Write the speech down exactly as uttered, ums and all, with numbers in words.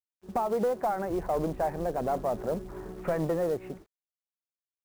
അപ്പൊ അവിടേക്കാണ് ഈ സൗബിൻ ഷാഹിറിന്റെ കഥാപാത്രം ഫ്രണ്ടിനെ രക്ഷിക്കുന്നത്.